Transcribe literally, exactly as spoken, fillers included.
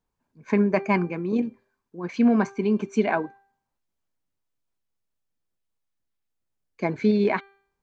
الفيلم ده كان جميل، وفيه ممثلين كتير قوي. كان فيه